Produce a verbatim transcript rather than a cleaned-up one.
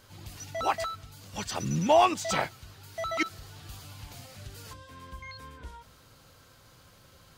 What? What a monster!